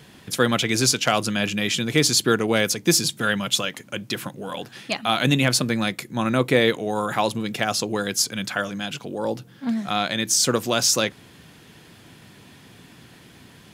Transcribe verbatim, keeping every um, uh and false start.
It's very much like, is this a child's imagination? In the case of Spirited Away, it's like, this is very much like a different world. Yeah. Uh, and then you have something like Mononoke or Howl's Moving Castle where it's an entirely magical world. Mm-hmm. uh, and it's sort of less like